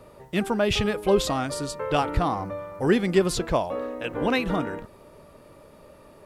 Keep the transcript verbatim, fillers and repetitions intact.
information at flow sciences dot com, or even give us a call at one eight hundred